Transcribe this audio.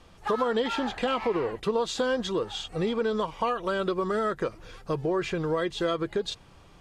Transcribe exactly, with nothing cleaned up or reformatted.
From our nation's capital to Los Angeles, and even in the heartland of America, abortion rights advocates